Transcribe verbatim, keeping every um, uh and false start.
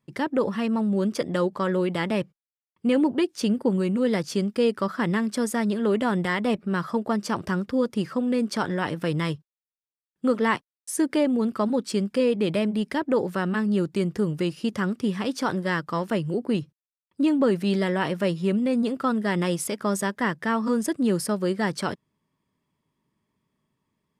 Cáp độ hay mong muốn trận đấu có lối đá đẹp. Nếu mục đích chính của người nuôi là chiến kê có khả năng cho ra những lối đòn đá đẹp mà không quan trọng thắng thua thì không nên chọn loại vảy này. Ngược lại, sư kê muốn có một chiến kê để đem đi cáp độ và mang nhiều tiền thưởng về khi thắng thì hãy chọn gà có vảy ngũ quỷ. Nhưng bởi vì là loại vảy hiếm nên những con gà này sẽ có giá cả cao hơn rất nhiều so với gà chọi.